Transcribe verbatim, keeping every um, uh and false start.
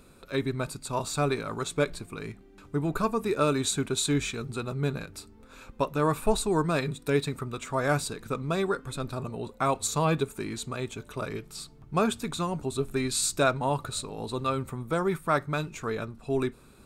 aviometatarsalia respectively. We will cover the early pseudosutians in a minute, but there are fossil remains dating from the Triassic that may represent animals outside of these major clades. Most examples of these stem archosaurs are known from very fragmentary and poorly